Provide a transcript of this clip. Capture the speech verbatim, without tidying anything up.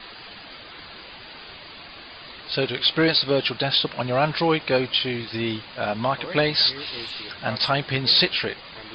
So to experience the virtual desktop on your Android, go to the uh, marketplace and type in Citrix.